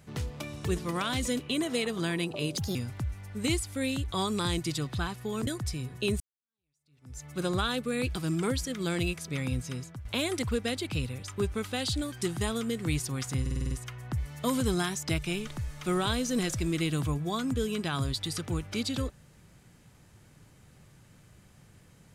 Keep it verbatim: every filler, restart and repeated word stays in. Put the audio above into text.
With Verizon Innovative Learning H Q, this free online digital platform built to inspire students with a library of immersive learning experiences and equip educators with professional development resources. Over the last decade, Verizon has committed over one billion dollars to support digital